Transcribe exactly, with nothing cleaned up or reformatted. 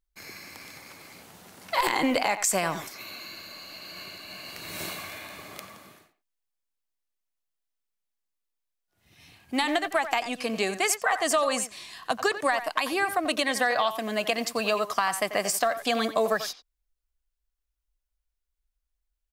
And exhale. Now another breath that you can do. This breath is always a good breath. I hear from beginners very often when they get into a yoga class that they start feeling overheated.